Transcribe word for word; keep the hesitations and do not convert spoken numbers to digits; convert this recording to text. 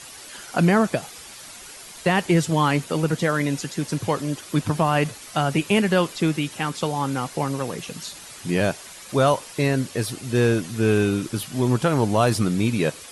America. That is why the Libertarian Institute's important. We provide uh, the antidote to the Council on uh, Foreign Relations. Yeah. Well, and as the the as when we're talking about lies in the media,